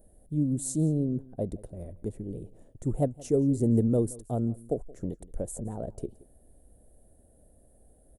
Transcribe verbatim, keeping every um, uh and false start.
You seem, I declared bitterly, to have chosen the most unfortunate personality.